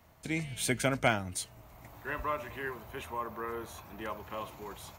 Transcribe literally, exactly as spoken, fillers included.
six hundred pounds. Grant Broderick here with the Fishwater Bros and Diablo Paddle Sports.